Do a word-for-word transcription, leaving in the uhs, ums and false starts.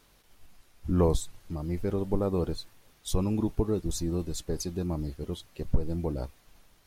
Los "mamíferos voladores" son un grupo reducido de especies de mamíferos que pueden volar.